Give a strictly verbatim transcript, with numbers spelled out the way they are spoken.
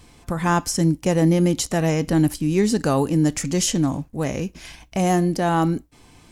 perhaps and get an image that I had done a few years ago in the traditional way. And um,